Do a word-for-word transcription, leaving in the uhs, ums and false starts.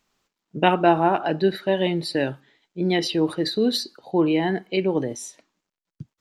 Barbara a deux frères et une sœur, Ignacio Jesús, Julián et Lourdes.